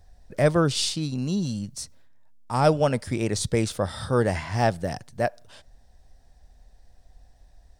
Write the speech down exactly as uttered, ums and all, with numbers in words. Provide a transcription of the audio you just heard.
Whatever she needs, I want to create a space for her to have that. That